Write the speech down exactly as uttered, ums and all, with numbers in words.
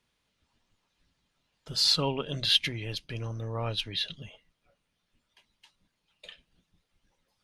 The solar industry has been on the rise recently.